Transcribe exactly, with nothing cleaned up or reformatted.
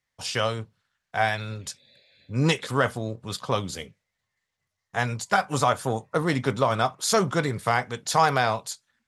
show, and Nick Revel was closing. And that was, I thought, a really good lineup. So good, in fact, that Time Out